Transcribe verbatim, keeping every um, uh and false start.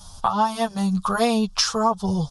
I am in great trouble.